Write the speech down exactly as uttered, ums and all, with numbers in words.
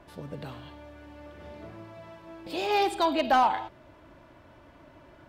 for the dawn. Yeah, it's gonna get dark.